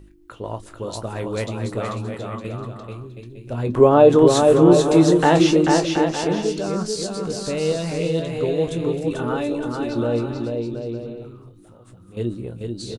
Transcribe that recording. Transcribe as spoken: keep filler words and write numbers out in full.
Cloth was thy wedding gown, thy bridal's fruit is ashes, ashes, dust. The fair-haired daughter of the isles is laid, millions.